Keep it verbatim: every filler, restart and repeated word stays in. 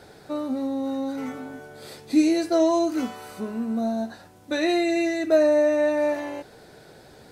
He's no good for my baby.